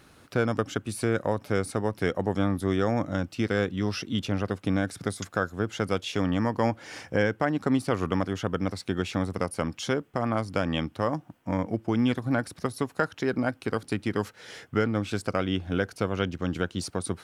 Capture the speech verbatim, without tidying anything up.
Te nowe przepisy od soboty obowiązują. Tiry już i ciężarówki na ekspresówkach wyprzedzać się nie mogą. Panie komisarzu, do Mariusza Bednarskiego się zwracam. Czy pana zdaniem to upłynie ruch na ekspresówkach, czy jednak kierowcy tirów będą się starali lekceważyć bądź w jakiś sposób